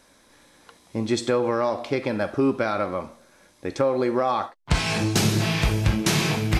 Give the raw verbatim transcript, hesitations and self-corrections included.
and just overall kicking the poop out of them. They totally rock.